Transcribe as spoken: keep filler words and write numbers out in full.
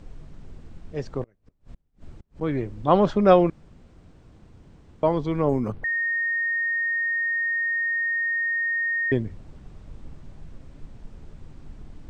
Es correcto. Muy bien, vamos uno a uno. Vamos uno a uno. Bien.